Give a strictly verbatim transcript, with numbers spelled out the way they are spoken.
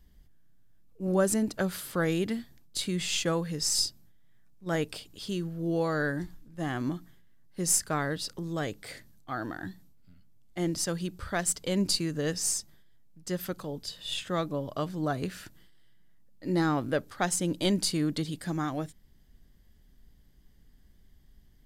wasn't afraid to show his, like, he wore them, his scars, like armor. And so he pressed into this difficult struggle of life. Now, the pressing into, did he come out with